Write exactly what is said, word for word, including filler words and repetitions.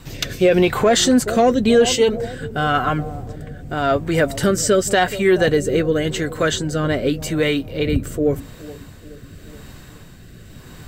If you have any questions, call the dealership. Uh, I'm, uh, we have tons of sales staff here that is able to answer your questions on it. eight two eight, eight eight four